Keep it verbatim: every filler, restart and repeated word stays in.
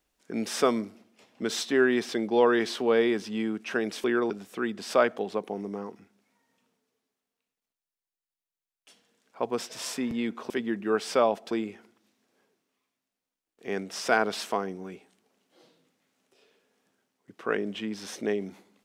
in some mysterious and glorious way as you transfer the three disciples up on the mountain. Help us to see you figured yourself and satisfyingly. We pray in Jesus' name.